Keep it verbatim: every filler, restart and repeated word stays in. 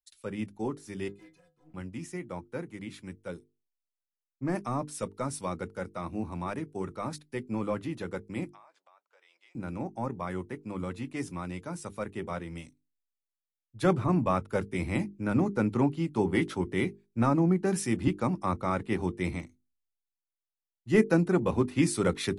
फरीदकोट जिले के जैतून मंडी से डॉक्टर गिरीश मित्तल। मैं आप सबका स्वागत करता हूं हमारे पॉडकास्ट टेक्नोलॉजी जगत में। आज बात करेंगे नैनो और बायोटेक्नोलॉजी के ज़माने का सफर के बारे में। जब हम बात करते हैं नैनो तंत्रों की तो वे छोटे नानोमीटर से भी कम आकार के होते हैं। ये तंत्र बहुत ही सुरक्षित